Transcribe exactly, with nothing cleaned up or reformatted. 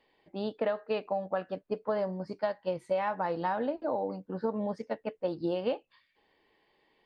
Y creo que con cualquier tipo de música que sea bailable o incluso música que te llegue,